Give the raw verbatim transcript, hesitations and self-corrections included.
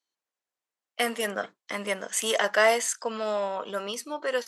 Entiendo, entiendo. Sí, acá es como lo mismo, pero